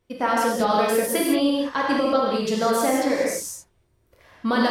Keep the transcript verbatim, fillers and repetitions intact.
one thousand dollars sa Sydney at iba pang regional centers.